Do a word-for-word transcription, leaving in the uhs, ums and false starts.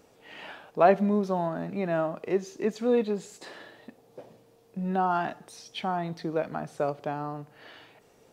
life moves on, you know, it's, it's really just not trying to let myself down.